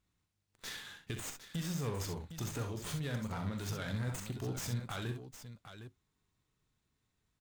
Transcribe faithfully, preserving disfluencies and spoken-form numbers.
Jetzt ist es aber so, dass der Hopfen ja im Rahmen des Reinheitsgebots in alle